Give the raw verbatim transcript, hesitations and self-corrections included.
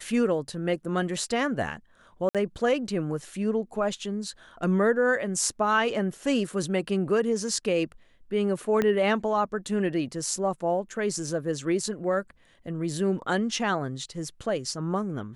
futile to make them understand that. While they plagued him with futile questions, a murderer and spy and thief was making good his escape, being afforded ample opportunity to slough all traces of his recent work and resume unchallenged his place among them.